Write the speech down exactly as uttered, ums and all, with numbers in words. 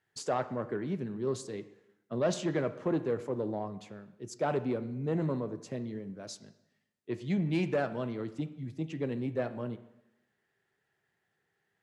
stock market or even real estate, unless you're going to put it there for the long term, it's got to be a minimum of a ten-year investment. If you need that money, or you think you think you're going to need that money